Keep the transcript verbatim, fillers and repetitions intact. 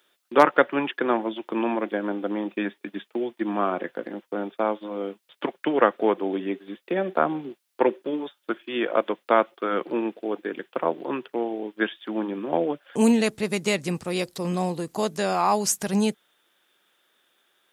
Doar că atunci când am văzut că numărul de amendamente este destul de mare, care influențează structura codului existent, am propus să fie adoptat un cod electoral într-o versiune nouă. Unele prevederi din proiectul noului cod au stârnit